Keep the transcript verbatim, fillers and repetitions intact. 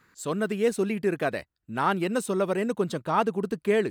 சொன்னதையே சொல்லிட்டு இருக்காத. நான் என்ன சொல்ல வரேன்னு கொஞ்சம் காது குடுத்து கேளு.